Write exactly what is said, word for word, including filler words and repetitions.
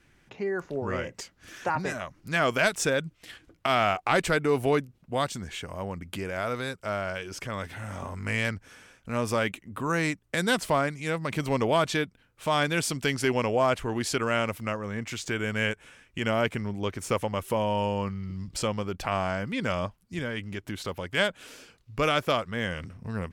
care for right. it. Stop now, it. Now, that said, uh, I tried to avoid watching this show. I wanted to get out of it. Uh, it was kind of like, oh, man. And I was like, great. And that's fine. You know, if my kids want to watch it, fine. There's some things they want to watch where we sit around if I'm not really interested in it. You know, I can look at stuff on my phone some of the time. You know, you know, you can get through stuff like that. But I thought, man, we're going to